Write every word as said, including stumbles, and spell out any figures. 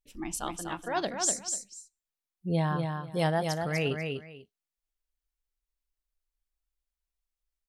for myself, myself and now for, and others. for others. Yeah, yeah, yeah, yeah that's, yeah, that's great. great.